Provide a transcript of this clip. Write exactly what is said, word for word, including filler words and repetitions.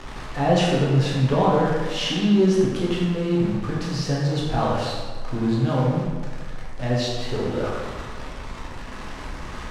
As for the missing daughter, she is the kitchen maid in Princess Zenza's palace, who is known as Tilda.